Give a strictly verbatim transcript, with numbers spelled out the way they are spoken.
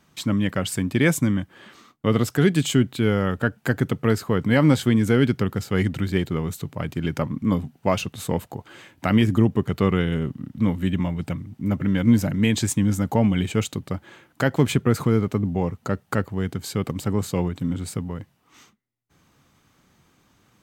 лично мне кажется интересными. Вот расскажите чуть, как, как это происходит. Ну, явно же вы не зовете только своих друзей туда выступать или там, ну, вашу тусовку. Там есть группы, которые, ну, видимо, вы там, например, ну, не знаю, меньше с ними знакомы или еще что-то. Как вообще происходит этот отбор? Как, как вы это все там согласовываете между собой?